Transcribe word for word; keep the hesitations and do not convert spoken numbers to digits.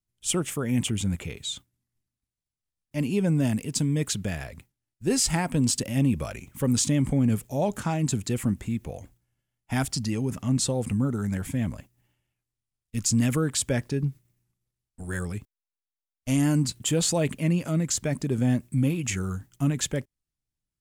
search for answers in the case. And even then, it's a mixed bag. This happens to anybody from the standpoint of all kinds of different people have to deal with unsolved murder in their family. It's never expected, rarely. And just like any unexpected event, major, unexpected